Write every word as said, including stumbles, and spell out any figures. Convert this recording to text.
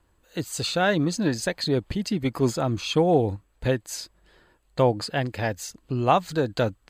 It's a shame, isn't it? It's actually a pity because I'm sure pets, dogs and cats loved it. That